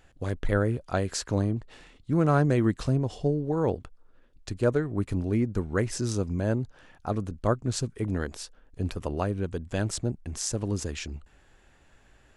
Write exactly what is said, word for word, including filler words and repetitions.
"Why, Perry," I exclaimed, "you and I may reclaim a whole world. Together we can lead the races of men out of the darkness of ignorance into the light of advancement and civilization."